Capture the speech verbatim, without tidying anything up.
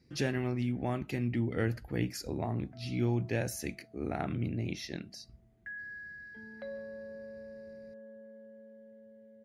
Generally, one can do earthquakes along geodesic laminations.